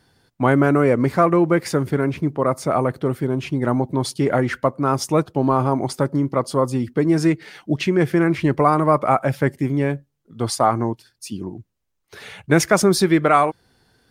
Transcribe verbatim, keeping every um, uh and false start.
Moje jméno je Michal Doubek, jsem finanční poradce a lektor finanční gramotnosti a již patnáct let pomáhám ostatním pracovat s jejich penězi, učím je finančně plánovat a efektivně dosáhnout cílů. Dneska jsem si vybral